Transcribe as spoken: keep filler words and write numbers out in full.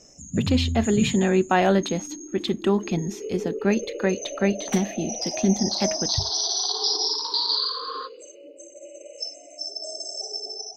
British evolutionary biologist Richard Dawkins is a great-great-great-nephew to Clinton Edward.